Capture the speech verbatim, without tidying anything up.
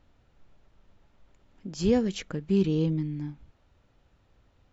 девочка беременна